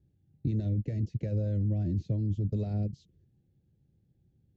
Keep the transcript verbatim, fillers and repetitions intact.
you know, getting together and writing songs with the lads.